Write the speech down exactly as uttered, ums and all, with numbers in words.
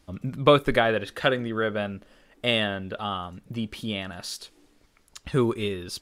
um, both the guy that is cutting the ribbon and um, the pianist who is